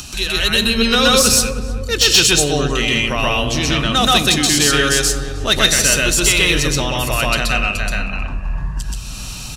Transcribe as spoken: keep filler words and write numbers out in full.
Yeah, I didn't even notice it. It's just, just older game problems, you know, nothing, nothing too serious. Like, like I said, this game is a bona fide ten out of ten.